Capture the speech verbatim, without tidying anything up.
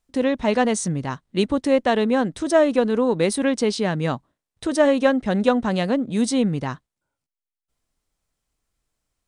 리포트를 발간했습니다. 리포트에 따르면 투자 의견으로 매수를 제시하며 투자 의견 변경 방향은 유지입니다.